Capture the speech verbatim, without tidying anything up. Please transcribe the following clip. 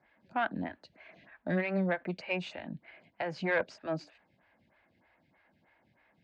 continent, earning a reputation as Europe's most